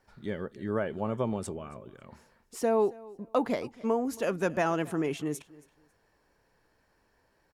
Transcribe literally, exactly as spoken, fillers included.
Yeah, you're right. One of them was a while ago. So, okay, most of the ballot information is